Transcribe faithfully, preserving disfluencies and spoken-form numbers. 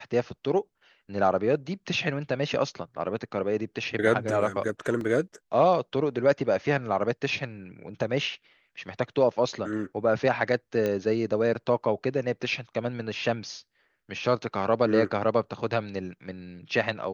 تحتيها في الطرق، ان العربيات دي بتشحن وانت ماشي اصلا. العربيات الكهربائيه دي بتشحن بحاجه بجد ليها علاقه. بجد بتكلم بجد. اه الطرق دلوقتي بقى فيها ان العربيات تشحن وانت ماشي، مش محتاج تقف اصلا. امم. وبقى فيها حاجات آه، زي دوائر طاقه وكده، ان هي بتشحن كمان من الشمس، مش شرط كهرباء اللي هي امم. كهرباء بتاخدها من ال... من شاحن او